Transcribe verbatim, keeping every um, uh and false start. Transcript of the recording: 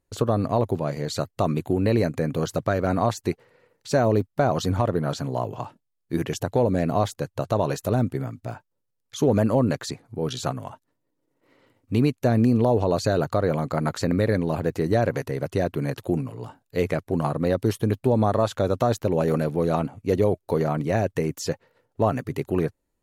Sodan alkuvaiheessa tammikuun neljänteentoista päivään asti sää oli pääosin harvinaisen lauha, yhdestä kolmeen astetta tavallista lämpimämpää. Suomen onneksi, voisi sanoa. Nimittäin niin lauhalla säällä Karjalankannaksen merenlahdet ja järvet eivät jäätyneet kunnolla, eikä puna-armeija pystynyt tuomaan raskaita taisteluajoneuvojaan ja joukkojaan jääteitse, vaan ne piti kuljettaa